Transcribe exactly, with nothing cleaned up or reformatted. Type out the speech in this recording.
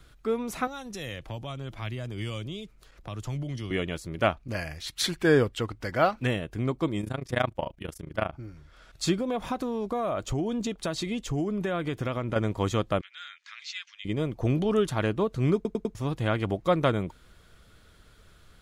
금 상한제 법안을 발의한 의원이 바로 정봉주 의원이었습니다. 네, 십칠 대였죠 그때가. 네, 등록금 인상 제한법이었습니다. 음. 지금의 화두가 좋은 집 자식이 좋은 대학에 들어간다는 것이었다면 당시의 분위기는 공부를 잘해도 등록금 대학에 못 간다는 거.